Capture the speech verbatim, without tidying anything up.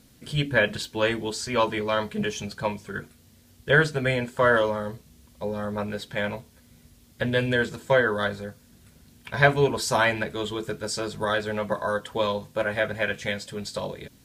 keypad display, we'll see all the alarm conditions come through. There's the main fire alarm alarm on this panel, and then there's the fire riser. I have a little sign that goes with it that says riser number R twelve, but I haven't had a chance to install it yet.